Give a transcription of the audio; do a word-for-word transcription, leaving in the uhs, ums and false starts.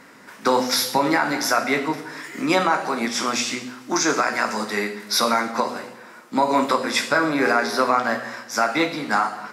Do wspomnianych zabiegów nie ma konieczności używania wody solankowej. Mogą to być w pełni realizowane zabiegi na